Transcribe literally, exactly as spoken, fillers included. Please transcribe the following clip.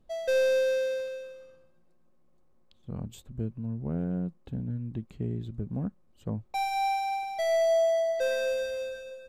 So just a bit more wet, and then decays a bit more. So